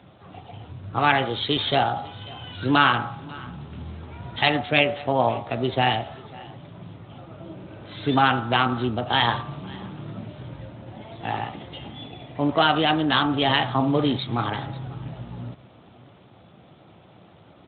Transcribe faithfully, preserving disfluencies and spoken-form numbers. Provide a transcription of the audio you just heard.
हमारे जो शिष्य श्रीमान एल्फ्रेड फॉल का विषय श्रीमान दाम जी बताया, उनको अभी हमें नाम दिया है अम्बरीश महाराज।